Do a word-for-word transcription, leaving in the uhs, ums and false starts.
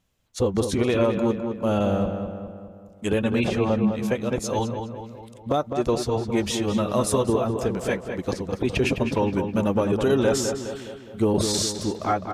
So basically a good uh, good animation effect on its own, but it also gives you an also do anthem effect because of the creatures you control with mana value tier less goes to add